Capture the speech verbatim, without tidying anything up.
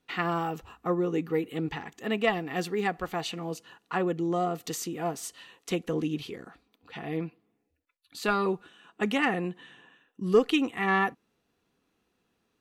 have a really great impact. And again, as rehab professionals, I would love to see us take the lead here. Okay. So again, looking at